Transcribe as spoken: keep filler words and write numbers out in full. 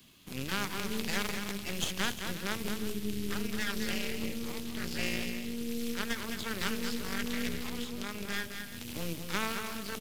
Nachrichten in Stadt und Land, an der See, auf der See, alle unsere Landsleute im Auslande und all unsere